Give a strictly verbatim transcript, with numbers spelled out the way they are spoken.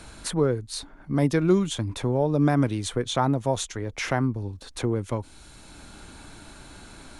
His words made allusion to all the memories which Anne of Austria trembled to evoke.